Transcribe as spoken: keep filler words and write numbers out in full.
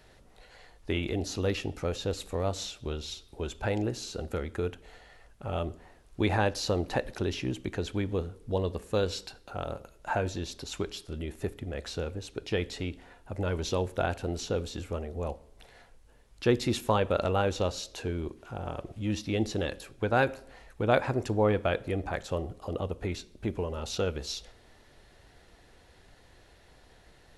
The installation process for us was, was painless and very good. Um, we had some technical issues because we were one of the first uh, houses to switch to the new fifty meg service, but J T have now resolved that and the service is running well. J T's fibre allows us to uh, use the internet without, without having to worry about the impact on, on other piece, people on our service.